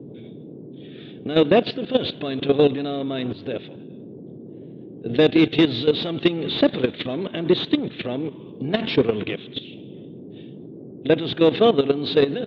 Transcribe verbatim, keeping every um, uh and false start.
Now, that's the first point to hold in our minds, therefore, that it is uh, something separate from and distinct from natural gifts. Let us go further and say this.